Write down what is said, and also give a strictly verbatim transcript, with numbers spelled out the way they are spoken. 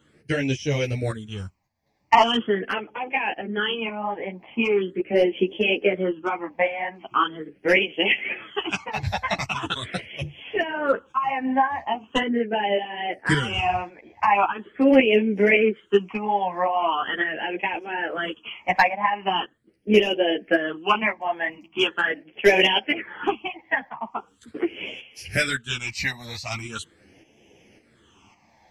during the show in the morning here? Oh, listen, I'm, I've got a nine-year-old in tears because he can't get his rubber bands on his braces. So I am not offended by that. Good. I am. I, I fully embrace the dual role, and I, I've got my, like, if I could have that, you know, the, the Wonder Woman gift, I'd throw it out there right now. Heather Dinich here with us on E S P N.